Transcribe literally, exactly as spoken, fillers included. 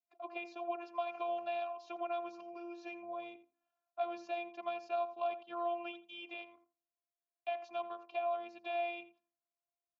Okay, so what is my goal now? So when I was losing weight, I was saying to myself, like, you're only eating X number of calories a day.